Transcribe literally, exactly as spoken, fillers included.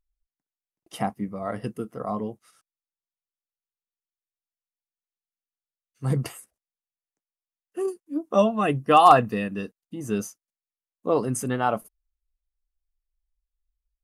Capybara hit the throttle. My oh my god, Bandit. Jesus. Little incident out of